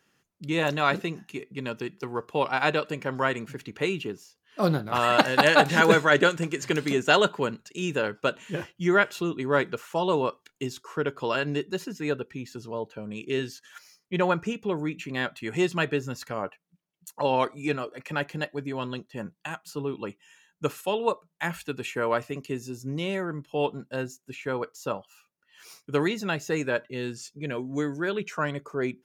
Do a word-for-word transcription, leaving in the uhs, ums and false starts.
Yeah, no, I think, you know, the, the report, I, I don't think I'm writing fifty pages. Oh, no, no. uh, and, and however, I don't think it's going to be as eloquent either. But yeah. You're absolutely right. The follow-up is critical. And it, this is the other piece as well, Tony, is, you know, when people are reaching out to you, here's my business card. Or, you know, can I connect with you on LinkedIn? Absolutely. The follow-up after the show, I think, is as near important as the show itself. The reason I say that is, you know, we're really trying to create